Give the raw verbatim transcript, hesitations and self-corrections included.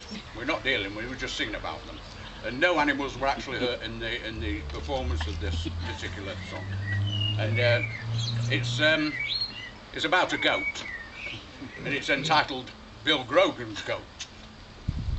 We're not dealing, we were just singing about them. And no animals were actually hurt in the in the performance of this particular song. And uh, it's um, it's about a goat, and it's entitled Bill Grogan's Goat.